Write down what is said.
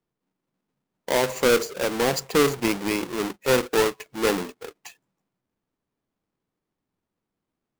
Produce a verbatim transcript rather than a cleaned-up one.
Offers a master's degree in airport management.